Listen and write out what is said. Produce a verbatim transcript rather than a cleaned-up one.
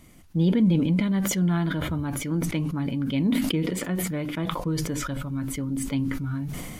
Neben dem Internationalen Reformationsdenkmal in Genf gilt es als weltweit größtes Reformationsdenkmal.